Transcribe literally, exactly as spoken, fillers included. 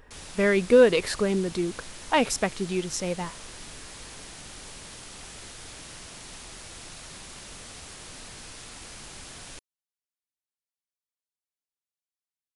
Very good, exclaimed the Duke. I expected you to say that.